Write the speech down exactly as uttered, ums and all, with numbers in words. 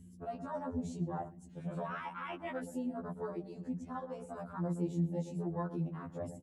but I don't know who she was. So I, I'd never seen her before, but you could tell based on the conversations that she's a working actress.